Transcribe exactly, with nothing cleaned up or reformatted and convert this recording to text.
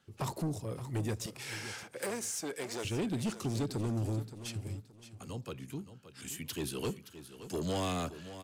parcours euh, médiatique. Est-ce exagéré de dire que vous êtes un homme heureux, M. Veil ? Ah non, pas du tout. Je suis très heureux. Pour moi,